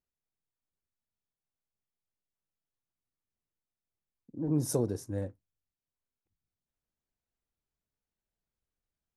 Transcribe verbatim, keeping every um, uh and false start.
うん、そうですね。